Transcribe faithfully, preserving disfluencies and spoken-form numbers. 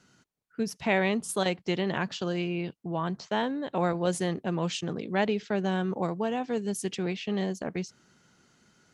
whose parents like didn't actually want them or wasn't emotionally ready for them or whatever the situation is. Every